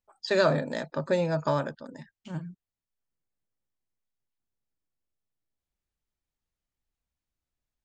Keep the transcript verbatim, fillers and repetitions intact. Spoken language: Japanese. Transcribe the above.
違うよね。やっぱ国が変わるとね。うん。